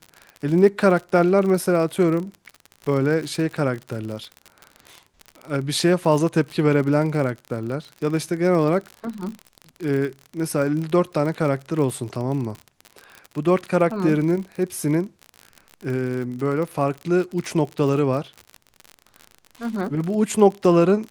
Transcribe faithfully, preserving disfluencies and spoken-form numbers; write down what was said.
Elindeki karakterler mesela atıyorum böyle şey karakterler. E, Bir şeye fazla tepki verebilen karakterler. Ya da işte genel olarak Hı hı. e, mesela elinde dört tane karakter olsun, tamam mı? Bu dört Tamam. karakterinin hepsinin e, böyle farklı uç noktaları var. Hı hı. Ve bu uç noktaların